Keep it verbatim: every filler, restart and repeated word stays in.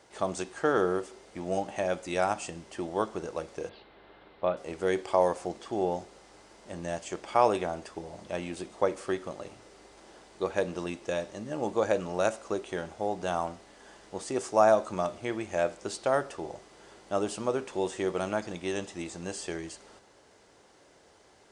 comes a curve, you won't have the option to work with it like this. But a very powerful tool, and that's your polygon tool. I use it quite frequently. Go ahead and delete that, and then we'll go ahead and left click here and hold down. We'll see a flyout come out. Here we have the star tool. Now there's some other tools here, but I'm not going to get into these in this series.